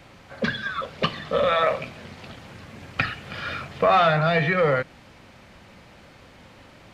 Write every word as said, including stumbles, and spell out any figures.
Fine, how's yours?